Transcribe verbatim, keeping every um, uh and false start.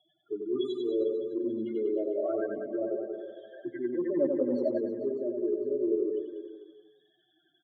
for the roots of the usual level iron together. If you're looking at things on this, looks like they're literally